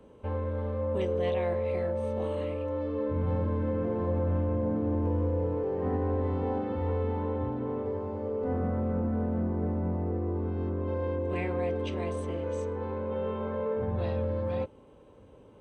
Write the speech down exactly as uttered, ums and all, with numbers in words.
We let our hair fly. Wear red dresses.